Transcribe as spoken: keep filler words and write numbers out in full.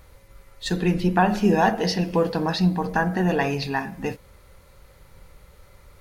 Su principal ciudad es el puerto más importante de la isla, De Faro.